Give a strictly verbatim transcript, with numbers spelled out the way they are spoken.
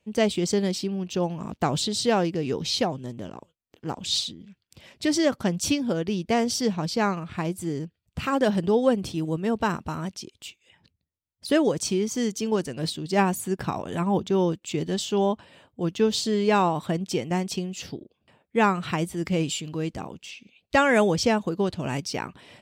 在学生的心目中啊，导师是要一个有效能的老老师，就是很亲和力，但是好像孩子他的很多问题我没有办法帮他解决。所以我其实是经过整个暑假思考，然后我就觉得说我就是要很简单清楚，让孩子可以循规蹈矩。当然我现在回过头来讲，